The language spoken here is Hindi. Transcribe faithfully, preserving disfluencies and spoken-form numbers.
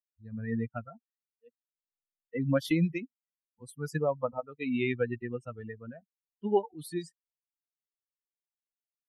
ये मैंने ये देखा था, एक मशीन थी, उसमें सिर्फ आप बता दो कि ये वेजिटेबल्स अवेलेबल है, तो वो उसी